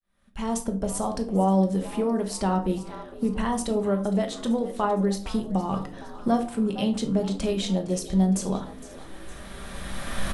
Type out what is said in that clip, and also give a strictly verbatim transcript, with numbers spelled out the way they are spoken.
Past the basaltic wall of the fjord of Stapi, we passed over a vegetable fibrous peat bog left from the ancient vegetation of this peninsula.